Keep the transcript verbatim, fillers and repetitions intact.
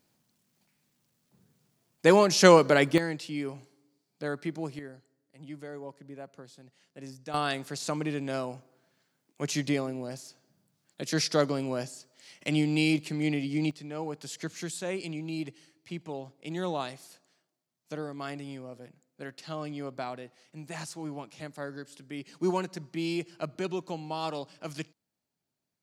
They won't show it, but I guarantee you there are people here, and you very well could be that person, that is dying for somebody to know what you're dealing with, that you're struggling with, and you need community. You need to know what the scriptures say, and you need people in your life that are reminding you of it, that are telling you about it. And that's what we want campfire groups to be. We want it to be a biblical model of the